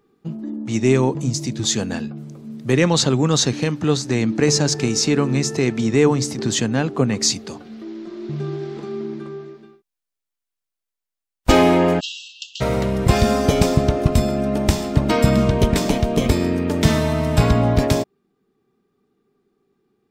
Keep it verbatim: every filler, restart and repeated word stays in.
Video institucional. Veremos algunos ejemplos de empresas que hicieron este video institucional con éxito.